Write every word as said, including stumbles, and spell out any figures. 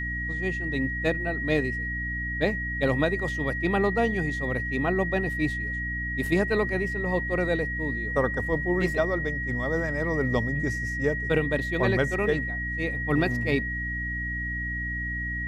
Association de Internal Medicine. ¿Ves? Que los médicos subestiman los daños y sobreestiman los beneficios. Y fíjate lo que dicen los autores del estudio. Pero que fue publicado Dice, el veintinueve de enero del dos mil diecisiete. Pero en versión electrónica, Medscape. Sí, por Medscape. Mm.